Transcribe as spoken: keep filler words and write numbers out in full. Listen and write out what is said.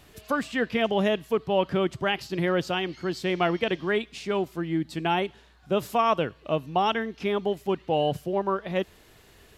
First-year Campbell head football coach Braxton Harris. I am Chris Haymeyer. We got a great show for you tonight. The father of modern Campbell football, former head